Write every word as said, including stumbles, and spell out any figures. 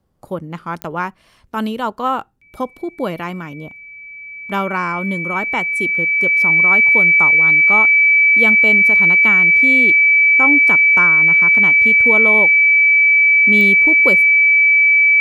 คนนะคะแต่ว่าตอนนี้เราก็พบผู้ป่วยรายใหม่เนี่ยราวๆหนึ่งร้อยแปดสิบหรือเกือบสองร้อยคนต่อวันก็ยังเป็นสถานการณ์ที่ต้องจับตานะคะขณะที่ทั่วโลกมีผู้ป่วย